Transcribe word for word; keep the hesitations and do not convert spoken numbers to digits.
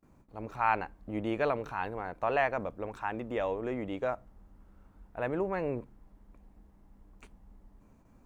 รำคาญอ่ะอยู่ดีก็รำคาญขึ้นมาตอนแรกก็แบบรำคาญนิดเดียวแล้วอยู่ดีก็อะไรไม่รู้แม่ง